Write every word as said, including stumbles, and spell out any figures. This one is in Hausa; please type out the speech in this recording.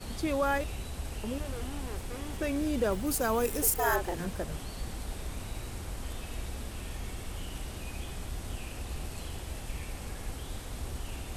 cewa sanyi da busawar iska kaɗan kaɗan.